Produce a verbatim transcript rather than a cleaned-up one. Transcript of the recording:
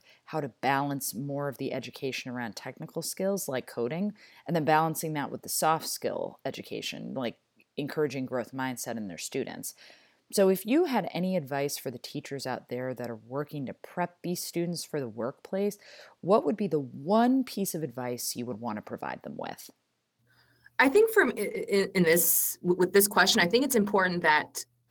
how to balance more of the education around technical skills like coding, and then balancing that with the soft skill education, like encouraging growth mindset in their students. So if you had any advice for the teachers out there that are working to prep these students for the workplace, what would be the one piece of advice you would want to provide them with? I think from in, in this with this question, I think it's important that